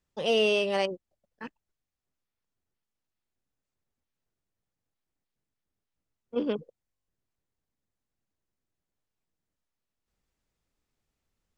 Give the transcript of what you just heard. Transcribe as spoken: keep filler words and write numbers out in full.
เองอะไรอย่างเงี้ยอือหือ